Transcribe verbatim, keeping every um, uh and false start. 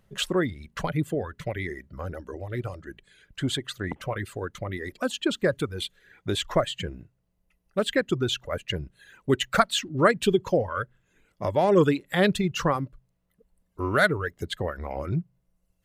six three, two four two eight. My number, one eight hundred, two six three, two four two eight. Let's just get to this, this question. Let's get to this question, which cuts right to the core of all of the anti-Trump rhetoric that's going on.